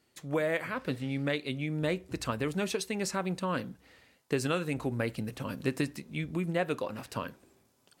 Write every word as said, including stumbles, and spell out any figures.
where it happens, and you make and you make the time. There is no such thing as having time. There's another thing called making the time. That you, we've never got enough time.